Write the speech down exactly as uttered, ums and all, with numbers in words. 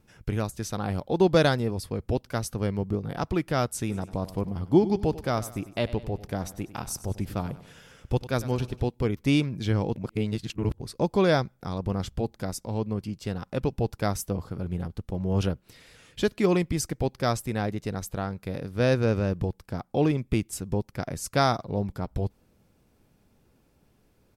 Prihláste sa na jeho odoberanie vo svojej podcastovej mobilnej aplikácii na platformách Google Podcasty, Apple Podcasty a Spotify. Podcast môžete podporiť tým, že ho odmknete z okolia, alebo náš podcast ohodnotíte na Apple Podcastoch, veľmi nám to pomôže. Všetky olympijské podcasty nájdete na stránke w w w bodka olympic bodka es ka lomka pod